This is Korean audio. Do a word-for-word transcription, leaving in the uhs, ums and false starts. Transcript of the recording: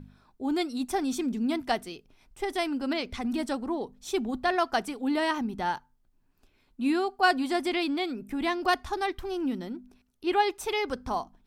오는 이천이십육 년까지 최저임금을 단계적으로 십오 달러까지 올려야 합니다. 뉴욕과 뉴저지를 잇는 교량과 터널 통행료는 일월 칠일부터